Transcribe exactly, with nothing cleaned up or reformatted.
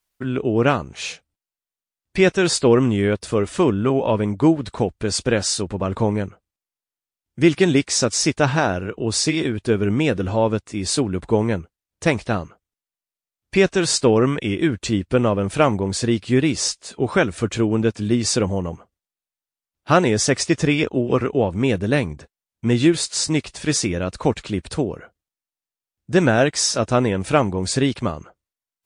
orange. Peter Storm njöt för fullo av en god kopp espresso på balkongen. Vilken lyx att sitta här och se ut över Medelhavet i soluppgången, tänkte han. Peter Storm är urtypen av en framgångsrik jurist och självförtroendet lyser om honom. Han är sextiotre år och av medellängd, med ljust snyggt friserat kortklippt hår. Det märks att han är en framgångsrik man.